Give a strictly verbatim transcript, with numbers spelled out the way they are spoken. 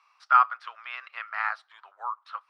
Stop until men en masse do the work to